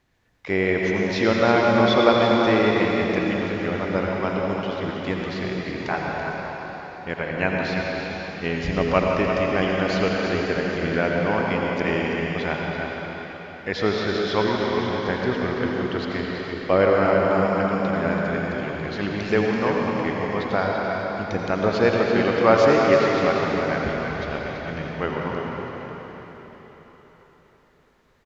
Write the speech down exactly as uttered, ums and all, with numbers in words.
que funciona no solamente en términos de que van a andar jugando juntos, divirtiéndose, gritando, eh, regañándose, eh, sino aparte tiene, hay una suerte de interactividad, ¿no? Entre, o sea, eso es, eso es obvio, los interactivos, pero el punto es que va a haber una, una, una continuidad entre, entre lo que es el build de uno, lo que uno está intentando hacer, lo que el otro hace, y eso se va a continuar en el juego, ¿no?